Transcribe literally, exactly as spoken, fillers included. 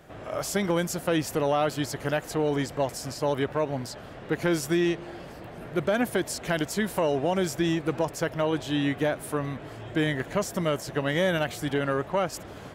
a single interface that allows you to connect to all these bots and solve your problems. Because the, the benefit's kind of twofold. One is the, the bot technology you get from being a customer to coming in and actually doing a request.